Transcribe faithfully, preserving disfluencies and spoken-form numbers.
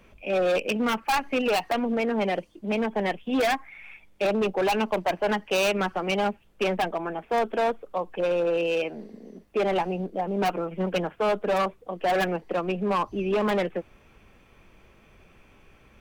eh, es más fácil y gastamos menos, energi- menos energía en vincularnos con personas que más o menos piensan como nosotros o que tienen la, mi- la misma profesión que nosotros o que hablan nuestro mismo idioma en el